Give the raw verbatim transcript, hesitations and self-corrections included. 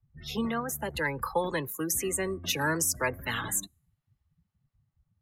He knows that during cold and flu season, germs spread fast.